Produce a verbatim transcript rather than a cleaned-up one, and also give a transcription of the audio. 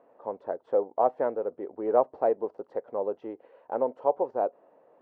contact. So I found that a bit weird. I've played with the technology, and on top of that,